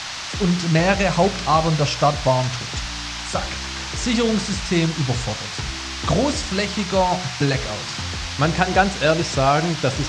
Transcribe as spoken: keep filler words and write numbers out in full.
und mehrere Hauptadern der Stadt warntut. Zack, Sicherungssystem überfordert. Großflächiger Blackout. Man kann ganz ehrlich sagen, das ist